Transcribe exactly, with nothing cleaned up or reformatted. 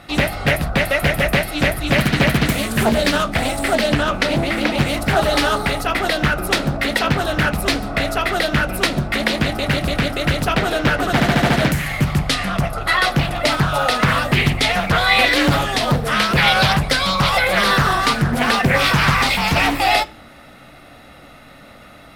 Pulling up, bitch, pulling up, bitch, pulling up, bitch, I'm pulling up too, bitch, I'm pulling up too, bitch, I'm pulling up too, bitch, I'm pulling up too.